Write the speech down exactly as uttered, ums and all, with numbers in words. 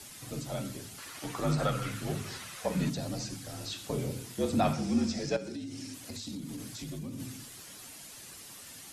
어떤 사람들, 뭐 그런 사람들도 포함되지 않았을까 싶어요. 여튼 앞부분은 제자들이 핵심이고 지금은